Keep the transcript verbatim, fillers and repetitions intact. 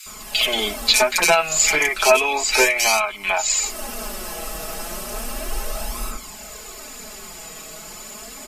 機に着弾する可能性があります。